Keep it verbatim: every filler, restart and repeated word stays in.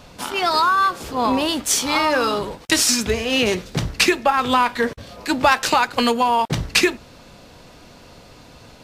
I feel awful. Me too. Oh. This is the end. Goodbye, locker. Goodbye, clock on the wall.